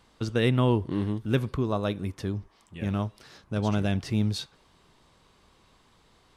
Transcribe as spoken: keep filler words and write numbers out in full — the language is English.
because they know mm-hmm. Liverpool are likely to. Yeah. You know, they're That's one true. of them teams.